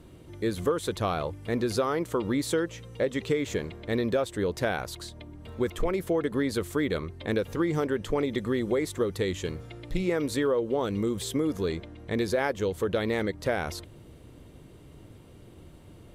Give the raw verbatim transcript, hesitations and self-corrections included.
is versatile and designed for research, education, and industrial tasks. With twenty-four degrees of freedom and a three hundred twenty degree waist rotation, P M zero one moves smoothly and is agile for dynamic tasks.